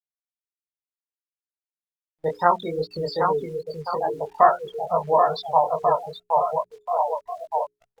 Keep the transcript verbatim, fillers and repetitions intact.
The county was considered the part of what was called